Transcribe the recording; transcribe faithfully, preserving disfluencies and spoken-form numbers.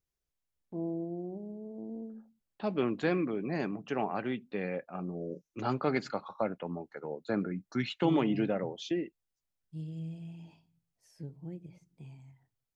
うーん。多分全部ね、もちろん歩いて、あの、何ヶ月かかかると思うけど、全部行く人もいるだろうし、ええ、すごいですね。